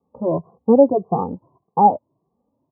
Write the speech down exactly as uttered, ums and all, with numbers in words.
Cool. What a good song. I